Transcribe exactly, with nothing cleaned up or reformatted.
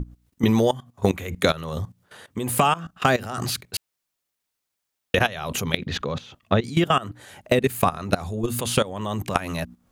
Min mor, hun kan ikke gøre noget. Min far har iransk. Det har jeg automatisk også. Og i Iran er det faren, der er hovedforsørger, når en dreng er